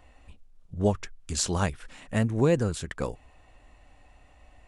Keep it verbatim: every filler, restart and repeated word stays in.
What is life and where does it go?